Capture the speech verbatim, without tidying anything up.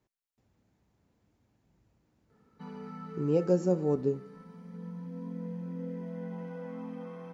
мегазаводы